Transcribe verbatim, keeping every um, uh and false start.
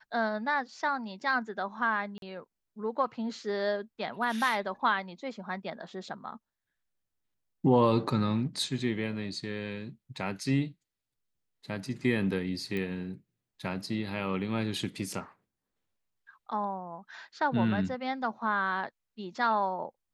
嗯，那像你这样子的话，你如果平时点外卖的话，你最喜欢点的是什么？我可能吃这边的一些炸鸡，炸鸡店的一些炸鸡，还有另外就是披萨。哦，像我们这嗯边的话，比较